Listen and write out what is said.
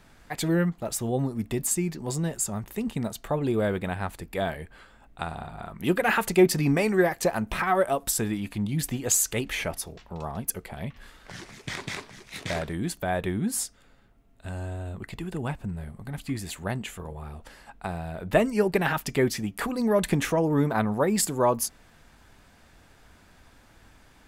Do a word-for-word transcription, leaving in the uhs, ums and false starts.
Factory room, that's the one that we did seed, wasn't it? So I'm thinking that's probably where we're going to have to go. Um, you're going to have to go to the main reactor and power it up so that you can use the escape shuttle. Right, okay. Fair dues, fair dues. Uh, we could do with a weapon, though. We're going to have to use this wrench for a while. Uh, then you're going to have to go to the cooling rod control room and raise the rods.